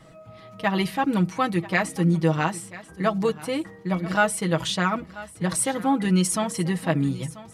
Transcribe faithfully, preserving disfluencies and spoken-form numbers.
Car les femmes n'ont point de caste ni de race, leur beauté, leur grâce et leur charme, leur servant de naissance et de famille.